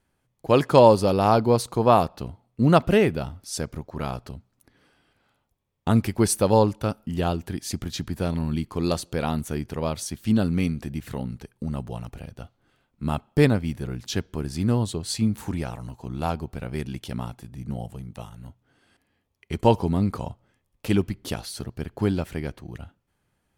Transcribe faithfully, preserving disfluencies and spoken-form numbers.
Qualcosa l'ago ha scovato, una preda s'è procurato. Anche questa volta gli altri si precipitarono lì con la speranza di trovarsi finalmente di fronte una buona preda. Ma appena videro il ceppo resinoso si infuriarono col l'ago per averli chiamati di nuovo invano. E poco mancò che lo picchiassero per quella fregatura.